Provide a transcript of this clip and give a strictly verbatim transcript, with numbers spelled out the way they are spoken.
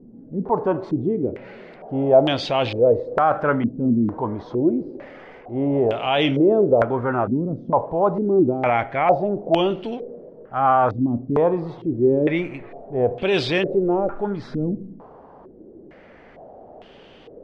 É importante que se diga que a mensagem já está tramitando em comissões e a emenda à governadora só pode mandar à casa enquanto as matérias estiverem é, presentes na comissão